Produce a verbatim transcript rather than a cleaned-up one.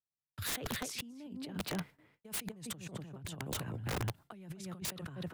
Præ-teenager. Jeg fik menstruation, da jeg var tolv år gammel, og jeg vidste godt, hvad det var.